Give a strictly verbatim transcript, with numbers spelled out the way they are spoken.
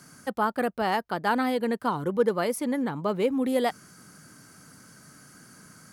பாக்கறப்ப கதாநாயகனுக்கு அறுபது வயசுன்னு நம்பவே முடியல.